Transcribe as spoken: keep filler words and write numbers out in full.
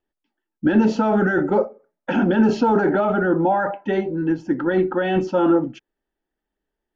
Minnesota, Go- Minnesota Governor Mark Dayton is the great-grandson of